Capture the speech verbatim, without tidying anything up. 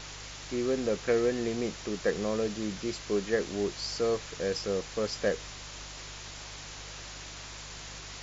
Given the current limit to technology, this project would serve as a first step.